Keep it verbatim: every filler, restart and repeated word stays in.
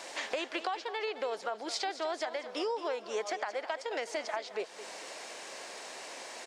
এই precautionary dose বা booster dose যাদের ডিউ হয়ে গিয়েছে তাদের কাছে মেসেজ আসবে।